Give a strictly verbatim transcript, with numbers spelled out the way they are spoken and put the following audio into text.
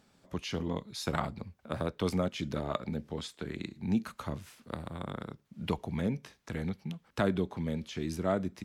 počelo s radom. To znači da ne postoji nikakav dokument trenutno. Taj dokument će izraditi